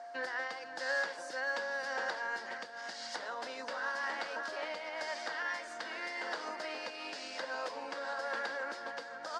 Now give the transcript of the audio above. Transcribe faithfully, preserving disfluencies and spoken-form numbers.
like the sun. Tell me why can't I still be the one?